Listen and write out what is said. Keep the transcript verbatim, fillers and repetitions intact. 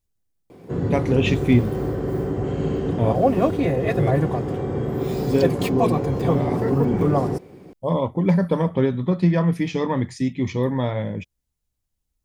タックルがシフィー아, 오늘 여기에 애들 많이 들 것 같더라. زي 애들 الفل 킥보드 والله. 같은 태우는 거 올라가서. اه كل حاجه بتعملها بطريقه. دلوقتي يجي يعمل فيه شاورما مكسيكي وشاورما